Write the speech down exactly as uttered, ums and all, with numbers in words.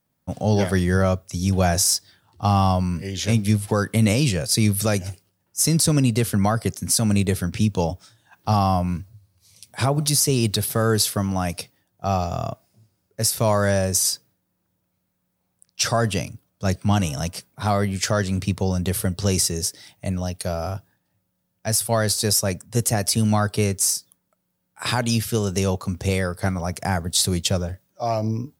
all yeah. over Europe, the U S, um, Asia. And you've worked in Asia. So you've like yeah. seen so many different markets and so many different people. Um, how would you say it differs from like, uh, as far as charging like money, like how are you charging people in different places? And like, uh, as far as just like the tattoo markets, how do you feel that they all compare kind of like average to each other? Um,